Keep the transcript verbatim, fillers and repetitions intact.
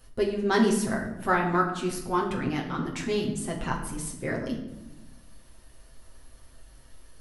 "But you've money, sir, for I marked you squandering it on the train," said Patsy severely.